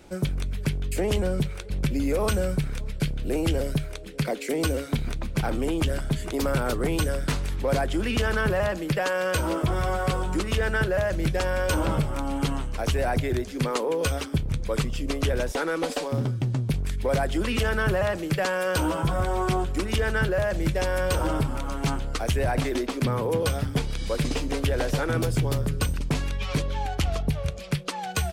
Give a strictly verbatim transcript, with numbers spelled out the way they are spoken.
Trina, Leona, Lena, Katrina, Amina, in my arena. But uh, Juliana let me down. Uh-huh. Juliana let me down. Uh-huh. I say I get it, you my oh, but you treat me jealous and I'm a swan. But uh, Juliana let me down. Uh-huh. Juliana let me down. Uh-huh. I say I get it, you my oh, but you treat me jealous and I'm a swan.